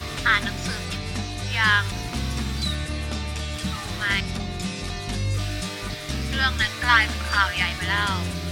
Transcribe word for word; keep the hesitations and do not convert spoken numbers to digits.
อ่านหนังสืออย่างไม่เรื่องนั้นกลายเป็นข่าวใหญ่ไปแล้ว